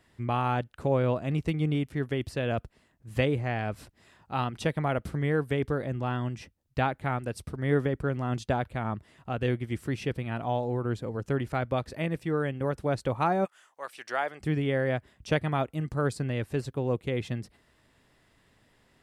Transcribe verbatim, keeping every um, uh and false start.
mod, coil, anything you need for your vape setup, they have. Um, check them out at premier vapor and lounge dot com. That's premier vapor and lounge dot com. Uh, they will give you free shipping on all orders over thirty-five bucks. And if you're in Northwest Ohio or if you're driving through the area, check them out in person. They have physical locations.